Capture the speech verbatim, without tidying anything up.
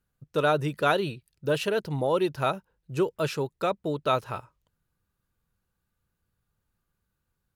उत्तराधिकारी दशरथ मौर्य था, जो अशोक का पोता था।